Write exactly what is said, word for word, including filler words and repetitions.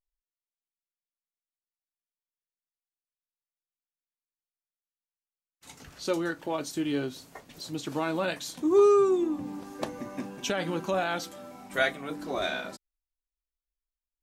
So we're at Quad Studios. This is Mister Brian Lennox. Woo! Tracking with Clasp. Tracking with Clasp.